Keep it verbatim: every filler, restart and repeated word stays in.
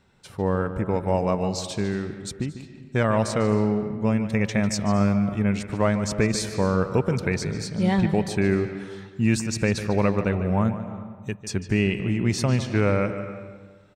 for people of all levels to speak. They are also willing to take a chance on, you know, just providing the space for open spaces and yeah. people to use the space for whatever they want it to be. We, we still need to do a